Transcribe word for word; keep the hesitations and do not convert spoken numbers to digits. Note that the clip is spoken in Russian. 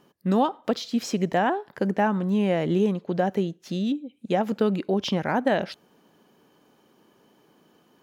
Но почти всегда, когда мне лень куда-то идти, я в итоге очень рада, что